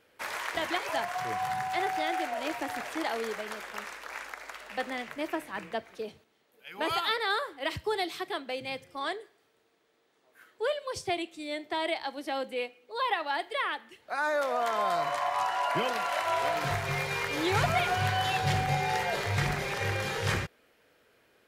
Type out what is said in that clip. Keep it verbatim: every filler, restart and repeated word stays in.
طيب لحظة، أنا في عندي منافسة كثير قوية بيناتكم. بدنا نتنافس على الدبكة. أيوة. بس أنا رح كون الحكم بيناتكم والمشتركين طارق أبو جودة ورواد رعد. أيوة. يلا. يلا.